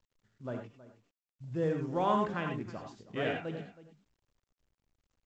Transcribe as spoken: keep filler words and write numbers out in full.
like the wrong kind of exhausted, right? Yeah. Like